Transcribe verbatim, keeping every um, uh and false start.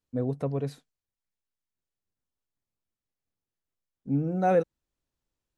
Me gusta por eso. La verdad,